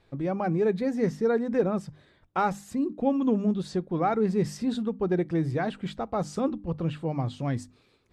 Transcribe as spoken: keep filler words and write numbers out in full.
também a maneira de exercer a liderança. Assim como no mundo secular, o exercício do poder eclesiástico está passando por transformações.